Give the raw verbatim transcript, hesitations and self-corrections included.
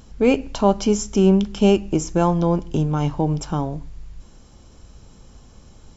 Red Tortoise Steamed Cake is well known in my hometown